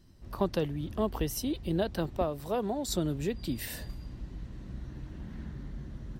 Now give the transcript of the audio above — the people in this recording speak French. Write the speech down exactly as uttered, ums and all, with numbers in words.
quant à lui imprécis et n'atteint pas vraiment son objectif.